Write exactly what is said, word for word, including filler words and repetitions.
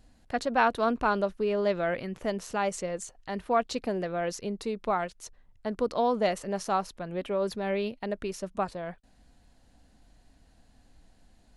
Cut about one pound of veal liver in thin slices and four chicken livers in two parts, and put all this in a saucepan with rosemary and a piece of butter.